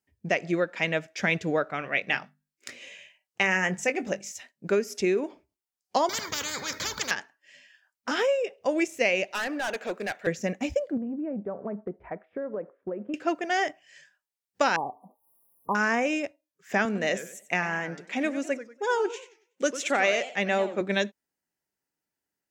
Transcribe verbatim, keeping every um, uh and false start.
that you are kind of trying to work on right now. And second place goes to almond butter with coconut. I always say I'm not a coconut person. I think maybe I don't like the texture of like flaky coconut, but I found this and kind of was like, well, let's try it. I know coconut